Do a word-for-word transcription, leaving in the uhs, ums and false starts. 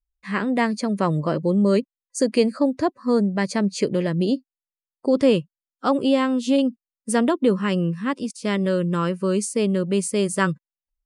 Hãng đang trong vòng gọi vốn mới, dự kiến không thấp hơn ba trăm triệu đô la Mỹ. Cụ thể, ông Yang Jing, giám đốc điều hành hát X Channel nói với xê en bê xê rằng